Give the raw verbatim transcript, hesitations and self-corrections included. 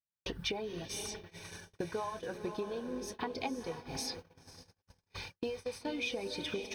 Janus, the god of beginnings and endings. He is associated with